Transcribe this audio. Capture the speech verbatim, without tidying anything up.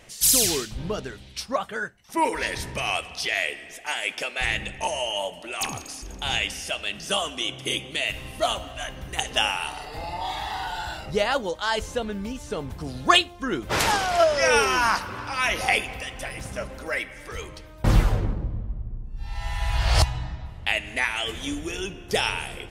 Sword, mother trucker! Foolish Bob Jens, I command all blocks. I summon zombie pigmen from the nether. Yeah, well, I summon me some grapefruit. Oh! Ah, I hate the taste of grapefruit. And now you will die.